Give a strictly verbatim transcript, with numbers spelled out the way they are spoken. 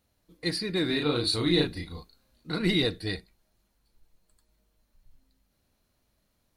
Es heredero del soviético. Ríete.